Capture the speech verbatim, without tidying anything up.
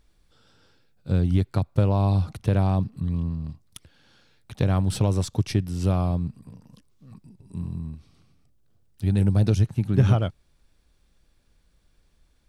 je kapela, která, která musela zaskočit za... Nevím, to řekni klidně. The Hara.